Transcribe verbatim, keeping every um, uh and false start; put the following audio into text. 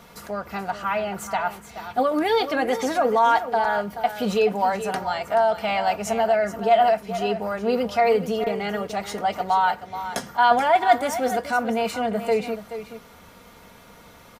for kind of the high-end stuff. And what we really liked about this, because there's a lot of F P G A boards, and I'm like, oh, okay, like it's another, yet another F P G A board. We even carry the D Nano, which I actually like a lot. Uh, what I liked about this was the combination of the thirty-two.